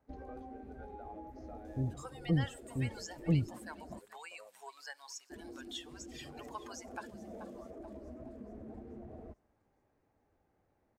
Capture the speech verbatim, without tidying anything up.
Le remue-ménage, vous pouvez nous appeler pour faire beaucoup de bruit ou pour nous annoncer plein de bonnes choses, nous proposer de partager.